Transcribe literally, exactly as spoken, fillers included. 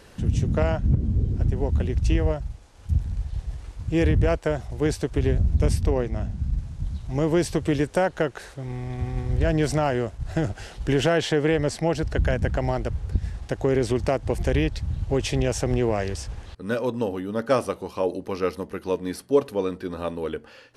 Шевчука, от его коллектива. И ребята выступили достойно. Мы выступили так, как, я не знаю, в ближайшее время сможет какая-то команда такой результат повторить, очень я сомневаюсь. Не одного юнака закохав у пожежно-прикладний спорт Валентин Ганолі.